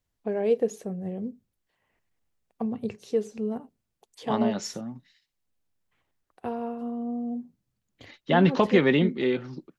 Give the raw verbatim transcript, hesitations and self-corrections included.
Parayı da sanırım. Ama ilk yazılı kağıt. Anayasa. Aa, bunu Yani kopya vereyim. hatırlamıyorum. E,